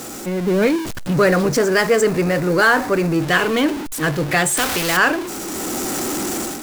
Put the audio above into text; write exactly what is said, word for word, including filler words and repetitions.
eh, de hoy. Bueno, muchas gracias en primer lugar por invitarme a tu casa, Pilar.